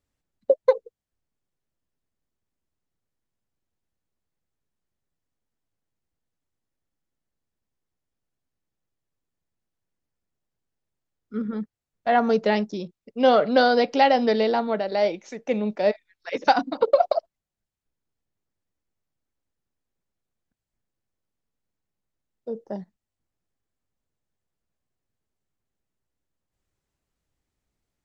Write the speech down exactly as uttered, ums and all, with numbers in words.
Ujú. Era muy tranqui. No, no declarándole el amor a la ex que nunca debió haberla dejado. Total.